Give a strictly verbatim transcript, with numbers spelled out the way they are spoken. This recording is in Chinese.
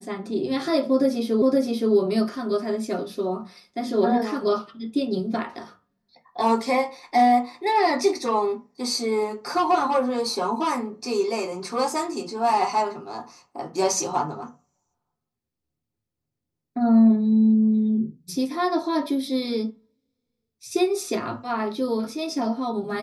三体，因为哈利波特其实波特其实我没有看过他的小说，但是我是看过他的电影版的。OK， 呃，那这种就是科幻或者是玄幻这一类的，你除了三体之外，还有什么呃比较喜欢的吗？嗯，其他的话就是仙侠吧，就仙侠的话，我蛮